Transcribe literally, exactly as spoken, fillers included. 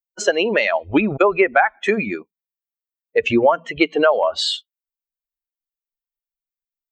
us an email. We will get back to you if you want to get to know us.